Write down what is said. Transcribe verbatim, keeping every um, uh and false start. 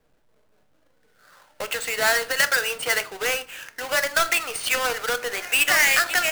Ocho ciudades de la provincia de Hubei, lugar en donde inició el brote del virus, han cambiado